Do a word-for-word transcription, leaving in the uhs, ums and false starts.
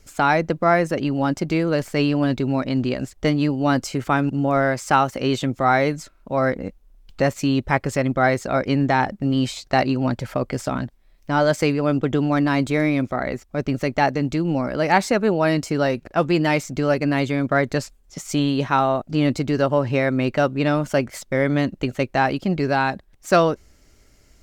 side the brides that you want to do. Let's say you want to do more Indians, then you want to find more South Asian brides, or Desi Pakistani brides are in that niche that you want to focus on. Now, let's say if you want to do more Nigerian brides or things like that, then do more. Like, actually, I've been wanting to, like, it would be nice to do, like, a Nigerian bride just to see how, you know, to do the whole hair, makeup, you know, it's like experiment, things like that. You can do that. So